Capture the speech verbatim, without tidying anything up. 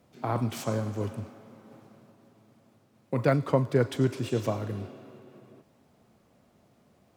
Abend feiern wollten. Und dann kommt der tödliche Wagen.